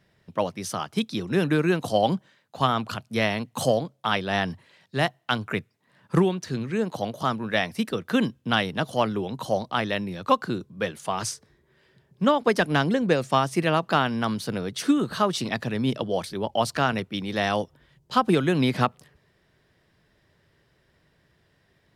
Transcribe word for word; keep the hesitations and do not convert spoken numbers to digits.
ประวัติศาสตร์ที่เกี่ยวเนื่องด้วยเรื่องของความขัดแย้งของไอร์แลนด์และอังกฤษรวมถึงเรื่องของความรุนแรงที่เกิดขึ้นในนครหลวงของไอร์แลนด์เหนือก็คือเบลฟาสต์นอกไปจากหนังเรื่องเบลฟาสต์ที่ได้รับการนำเสนอชื่อเข้าชิง Academy Awards หรือว่าออสการ์ในปีนี้แล้วภาพยนตร์เรื่องนี้ครับ